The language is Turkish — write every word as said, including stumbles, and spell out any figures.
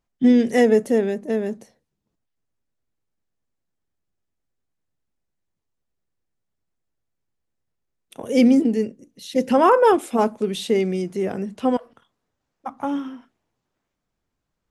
Hmm, evet, evet, evet. O emindin. Şey tamamen farklı bir şey miydi yani? Tamam. Aa,